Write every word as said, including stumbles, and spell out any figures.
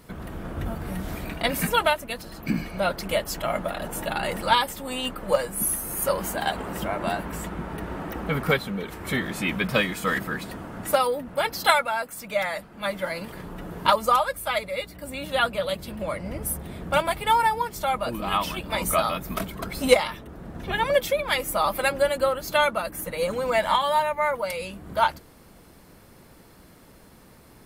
Okay. And since we're about to get to, about to get Starbucks, guys, last week was so sad with Starbucks. I have a question about treat receipt, but tell your story first. So, went to Starbucks to get my drink. I was all excited, because usually I'll get like Tim Hortons. But I'm like, you know what, I want Starbucks. Ooh, I'm going to treat one. myself. Oh god, that's much worse. Yeah. I'm like, I'm going to treat myself, and I'm going to go to Starbucks today. And we went all out of our way, got